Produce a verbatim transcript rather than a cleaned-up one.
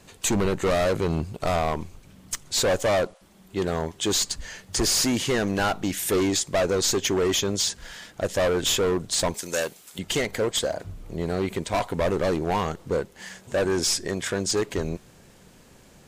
two-minute drive, and um, so I thought, you know, just to see him not be fazed by those situations, I thought it showed something that you can't coach that. You know, you can talk about it all you want, but that is intrinsic, and